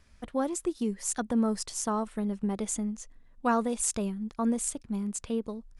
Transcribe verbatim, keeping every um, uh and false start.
But what is the use of the most sovereign of medicines, while they stand on the sick man's table?